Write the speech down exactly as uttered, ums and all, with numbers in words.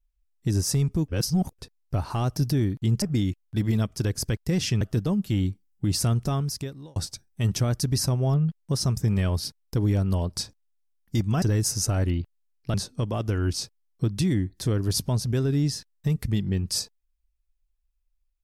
is a simple besucht, but hard to do in Tabi, living up to the expectation. Like the donkey, we sometimes get lost and try to be someone or something else that we are not. In my today's society, like of others, are due to our responsibilities and commitments.